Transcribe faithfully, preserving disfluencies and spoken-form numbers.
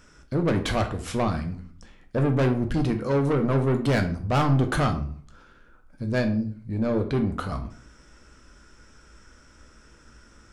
Everybody talked of flying. Everybody repeated over and over again, bound to come. And then, you know, it didn't come.